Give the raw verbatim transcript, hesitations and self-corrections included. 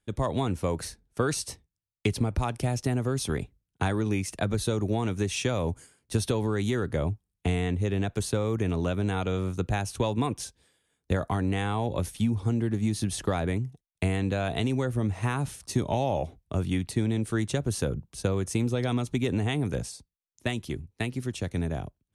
To part one, folks. First, it's my podcast anniversary. I released episode one of this show just over a year ago and hit an episode in eleven out of the past twelve months. There are now a few hundred of you subscribing, and uh, anywhere from half to all of you tune in for each episode. So it seems like I must be getting the hang of this. Thank you. Thank you for checking it out.